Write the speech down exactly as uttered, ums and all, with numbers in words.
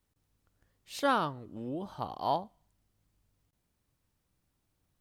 上午好。